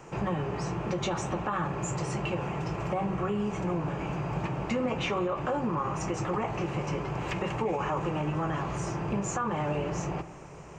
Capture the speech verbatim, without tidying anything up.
Nose and adjust the bands to secure it. Then breathe normally. Do make sure your own mask is correctly fitted before helping anyone else. In some areas,